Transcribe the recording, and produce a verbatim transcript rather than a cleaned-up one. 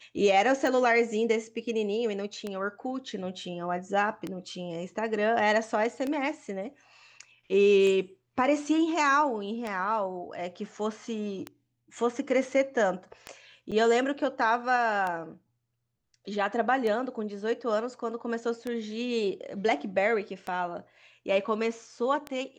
E era o celularzinho desse pequenininho, e não tinha Orkut, não tinha WhatsApp, não tinha Instagram, era só S M S, né? E parecia irreal, irreal, é, que fosse, fosse crescer tanto. E eu lembro que eu estava já trabalhando com dezoito anos, quando começou a surgir BlackBerry, que fala. E aí começou a ter